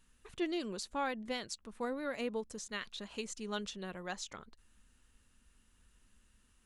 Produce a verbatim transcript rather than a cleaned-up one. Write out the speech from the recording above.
Afternoon was far advanced before we were able to snatch a hasty luncheon at a restaurant.